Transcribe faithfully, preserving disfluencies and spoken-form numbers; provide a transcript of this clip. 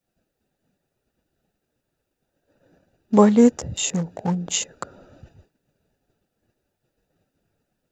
балет щелкунчик